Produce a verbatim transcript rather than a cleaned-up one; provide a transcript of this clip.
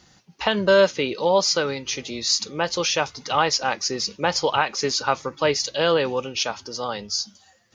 Penberthy also introduced metal-shafted ice axes; metal axes have replaced earlier wooden shaft designs.